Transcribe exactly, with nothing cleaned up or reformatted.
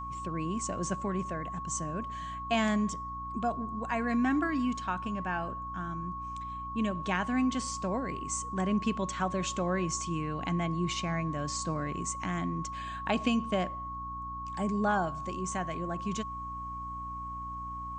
forty-three, so it was the forty-third episode. And but I remember you talking about, um, you know, gathering just stories, letting people tell their stories to you, and then you sharing those stories. And I think that I love that you said that. You're like, you just